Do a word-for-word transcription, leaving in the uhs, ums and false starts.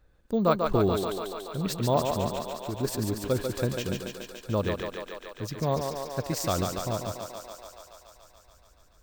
Thorndyke paused, and Mister Marchmont, who had listened with close attention, nodded, as he glanced at his silent partner.